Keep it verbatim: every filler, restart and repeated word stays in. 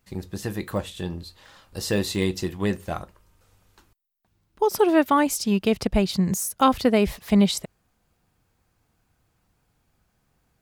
specific questions associated with that. What sort of advice do you give to patients after they've finished